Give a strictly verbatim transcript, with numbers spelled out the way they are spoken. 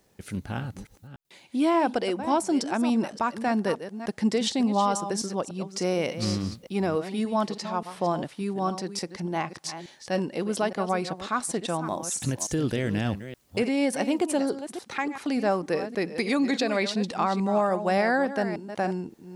different path. Yeah, but it wasn't, I mean, back then the, the conditioning was that this is what you did. Mm. You know, if you wanted to have fun, if you wanted to connect, then it was like a rite of passage almost. And it's still there now. It is. I think it's a, thankfully though, the, the, the younger generation are more aware than, than